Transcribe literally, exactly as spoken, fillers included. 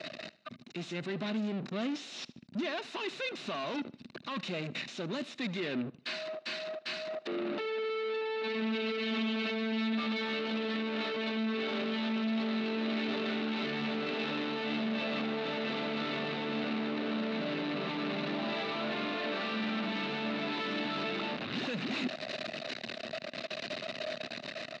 Is everybody in place? Yes, I think so. Okay, so let's begin.